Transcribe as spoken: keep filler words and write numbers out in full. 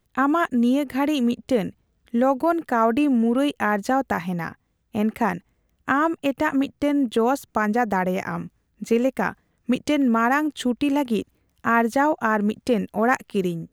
ᱟᱢᱟᱜ ᱱᱤᱭᱟᱹ ᱜᱷᱟᱹᱲᱤᱡ ᱢᱤᱫᱴᱟᱝ ᱞᱚᱜᱚᱱ ᱠᱟᱹᱣᱰᱤ ᱢᱩᱨᱟᱹᱭ ᱟᱨᱡᱟᱣ ᱛᱟᱦᱮᱱᱟ, ᱮᱱᱠᱷᱟᱱ ᱟᱢ ᱮᱴᱟᱜ ᱢᱤᱫᱴᱟᱝ ᱡᱚᱥ ᱯᱟᱸᱡᱟ ᱫᱟᱲᱮᱭᱟᱜᱼᱟᱢ, ᱡᱮᱞᱮᱠᱟ ᱢᱤᱫᱴᱟᱝ ᱢᱟᱲᱟᱝ ᱪᱷᱩᱴᱤ ᱞᱟᱹᱜᱤᱫ ᱟᱨᱡᱟᱣ ᱟᱨ ᱢᱤᱫᱴᱟᱝ ᱚᱲᱟᱜ ᱠᱤᱨᱤᱧ ᱾